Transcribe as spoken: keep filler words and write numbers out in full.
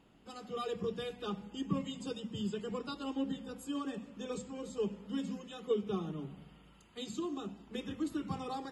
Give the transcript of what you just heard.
naturale protetta in provincia di Pisa, che ha portato alla mobilitazione dello scorso due giugno a Coltano. E insomma, mentre questo è il panorama